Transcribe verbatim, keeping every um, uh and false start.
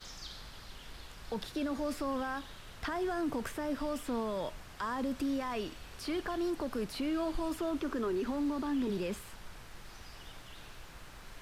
お聞きの放送は台湾国際放送 アールティーアイ 中華民国中央放送局の日本語番組です。